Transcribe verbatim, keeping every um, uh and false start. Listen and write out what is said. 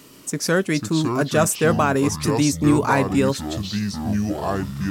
Surgery to adjust their bodies to these new ideals.